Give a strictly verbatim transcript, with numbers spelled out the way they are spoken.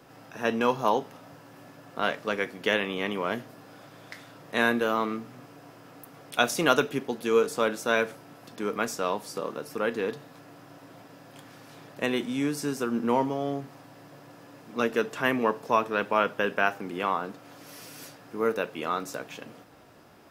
I had no help, like, like I could get any anyway. And um, I've seen other people do it, so I decided to do it myself, so that's what I did. And it uses a normal, like a time warp clock that I bought at Bed Bath and Beyond. Where's that Beyond section?